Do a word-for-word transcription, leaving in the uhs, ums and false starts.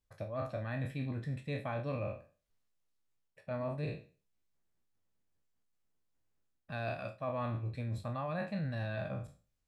أكتر وأكتر مع إن في بروتين كتير فهيضرك. فاهم قصدي؟ آه طبعا بروتين مصنع ولكن آه